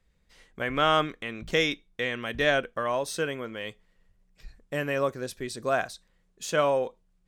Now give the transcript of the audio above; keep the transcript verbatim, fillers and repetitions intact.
My mom and Kate and my dad are all sitting with me, and they look at this piece of glass. So